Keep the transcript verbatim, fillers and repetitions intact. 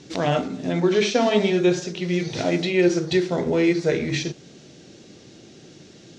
front. And we're just showing you this to give you ideas of different ways that you should